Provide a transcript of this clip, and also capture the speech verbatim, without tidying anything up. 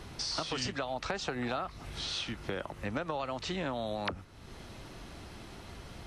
Impossible à rentrer celui-là. Super. Et même au ralenti, on...